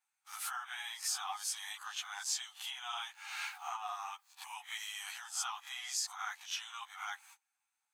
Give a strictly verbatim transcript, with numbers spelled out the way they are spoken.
Fairbanks, obviously Anchorage, Matsu, Kenai. Uh, we'll be here in Southeast, go back to Juneau, be back